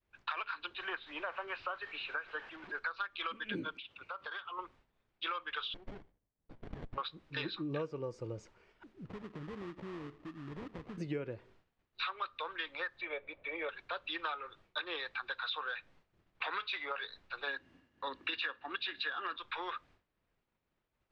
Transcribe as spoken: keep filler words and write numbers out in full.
kala khandu chile ina tange saje ki shira sakti kasa kilometer na ta tere anum kilometer su los los los yore 상마 domling he tiwe bit yore ta dinalo ani tanda kasore pomochi yore tanda o teacher pomochi che anga 저 부